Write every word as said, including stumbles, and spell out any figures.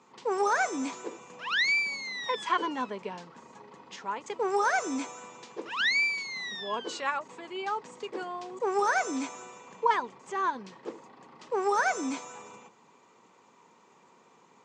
One. Let's have another go. Try to... One. Watch out for the obstacles. One. Well done. One.